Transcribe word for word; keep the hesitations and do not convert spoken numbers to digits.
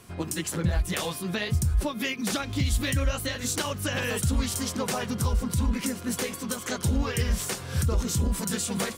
Und nix bemerkt die Außenwelt. Von wegen Junkie, ich will nur, dass er die Schnauze hält. Das tu ich nicht nur, weil du drauf und zugekifft bist. Denkst du, dass grad Ruhe ist? Doch ich rufe dich schon weit